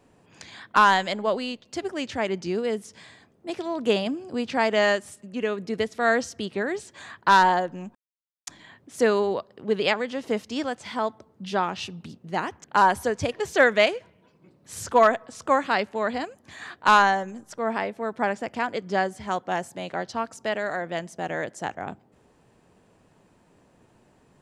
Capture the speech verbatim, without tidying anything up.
Um, and what we typically try to do is make a little game. We try to, you know, do this for our speakers. Um, so with the average of fifty, let's help Josh beat that. Uh, so take the survey, score score high for him, um, score high for products that count. It does help us make our talks better, our events better, et cetera.